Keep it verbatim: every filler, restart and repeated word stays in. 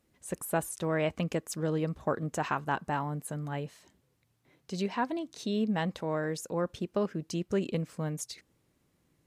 success story. I think it's really important to have that balance in life. Did you have any key mentors or people who deeply influenced